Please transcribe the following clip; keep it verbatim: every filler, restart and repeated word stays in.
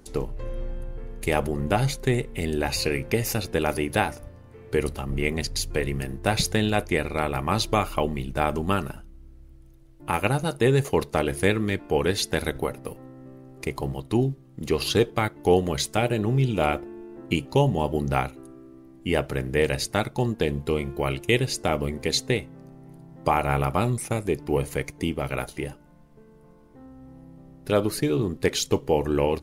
que abundaste en las riquezas de la deidad, pero también experimentaste en la tierra la más baja humildad humana. Agrádate de fortalecerme por este recuerdo, que como tú yo sepa cómo estar en humildad y cómo abundar, y aprender a estar contento en cualquier estado en que esté, para alabanza de tu efectiva gracia. Traducido de un texto por Lord